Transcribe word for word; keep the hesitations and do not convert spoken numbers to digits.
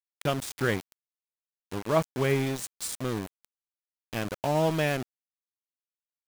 come straight, the rough ways smooth, and all mankind